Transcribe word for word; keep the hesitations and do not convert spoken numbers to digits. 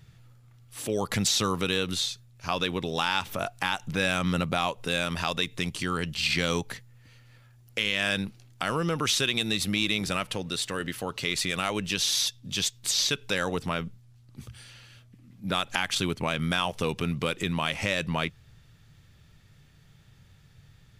for conservatives, how they would laugh at them and about them, how they think you're a joke. And I remember sitting in these meetings, and I've told this story before, Casey, and I would just just sit there with my, not actually with my mouth open, but in my head, my